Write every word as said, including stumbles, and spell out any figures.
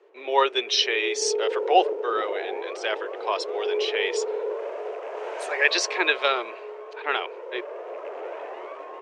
more than Chase, uh, for both Burrow and, and Stafford to cost more than Chase. It's like I just kind of, um, I don't know. It,